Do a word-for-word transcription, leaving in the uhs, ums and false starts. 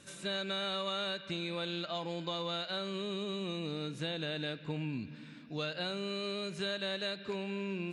السماوات والأرض وأنزل لكم وأنزل لكم